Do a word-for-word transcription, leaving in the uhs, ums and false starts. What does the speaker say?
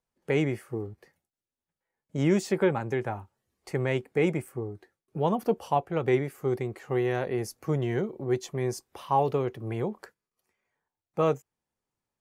baby food. 이유식을 만들다, to make baby food. One of the popular baby food in Korea is bunyu, which means powdered milk. But